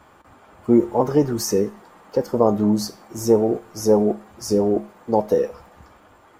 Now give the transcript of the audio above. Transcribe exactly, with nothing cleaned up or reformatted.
Rue André Doucet, quatre-vingt-douze, zéro zéro zéro Nanterre